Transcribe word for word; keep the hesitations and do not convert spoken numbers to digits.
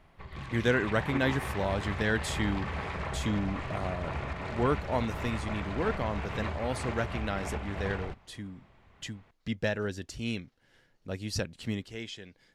You're there to recognize your flaws. You're there to to uh, work on the things you need to work on, but then also recognize that you're there to to to be better as a team. Like you said, communication,